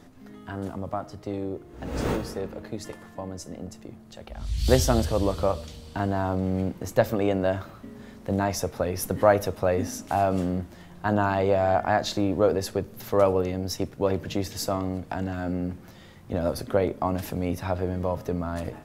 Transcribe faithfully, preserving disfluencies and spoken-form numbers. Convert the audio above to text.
and I'm about to do an exclusive acoustic performance and interview. Check it out. This song is called Look Up, and um, it's definitely in the, the nicer place, the brighter place. Um, and I, uh, I actually wrote this with Pharrell Williams. He, well, he produced the song, and um, you know, that was a great honour for me to have him involved in my,